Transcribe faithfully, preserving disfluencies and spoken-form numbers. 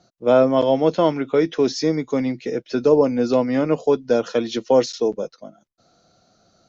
و مقامات آمریکایی توصیه می‌کنیم که ابتدا با نظامیان خود در خلیج فارس صحبت کنند.